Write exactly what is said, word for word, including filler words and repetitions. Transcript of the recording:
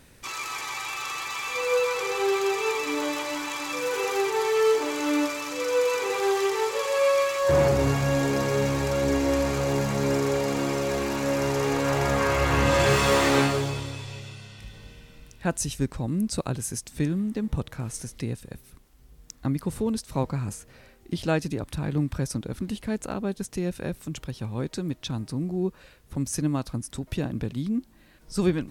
Herzlich willkommen zu Alles ist Film, dem Podcast des D F F. Am Mikrofon ist Frauke Hass. Ich leite die Abteilung Presse- und Öffentlichkeitsarbeit des D F F und spreche heute mit Can Sungu vom Cinema Transtopia in Berlin sowie mit